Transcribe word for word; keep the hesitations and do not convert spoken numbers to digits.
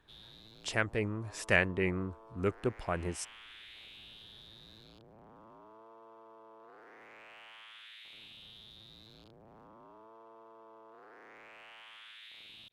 Champing, standing, looked upon his